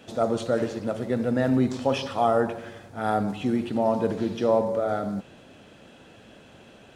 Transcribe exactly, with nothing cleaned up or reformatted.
That was fairly significant, and then we pushed hard. Um, Hughie came on, did a good job. Um,